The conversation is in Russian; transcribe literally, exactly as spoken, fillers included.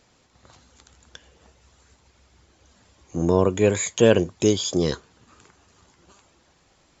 моргенштерн песня